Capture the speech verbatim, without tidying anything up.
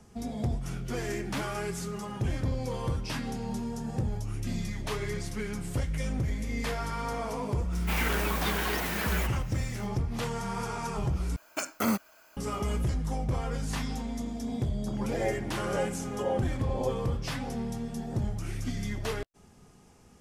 Late nights in the middle of June, he always been faking me out. Can't get happier now. All I think about is you. Late nights in the middle of June.